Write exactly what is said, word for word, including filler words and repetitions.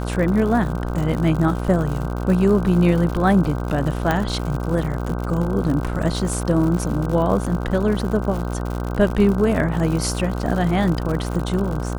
Trim your lamp, that it may not fail you, or you will be nearly blinded by the flash and glitter of the gold and precious stones on the walls and pillars of the vault. But beware how you stretch out a hand towards the jewels,